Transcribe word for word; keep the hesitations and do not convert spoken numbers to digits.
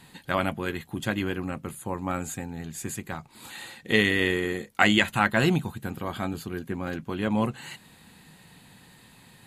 la van a poder escuchar y ver una performance en el C C K. Eh, hay hasta académicos que están trabajando sobre el tema del poliamor.